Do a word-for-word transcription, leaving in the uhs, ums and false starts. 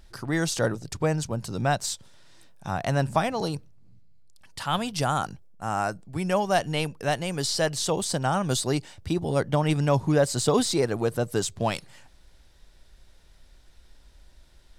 career. Started with the Twins, went to the Mets. Uh, and then finally, Tommy John. Uh, we know that name That name is said so synonymously, people are, don't even know who that's associated with at this point.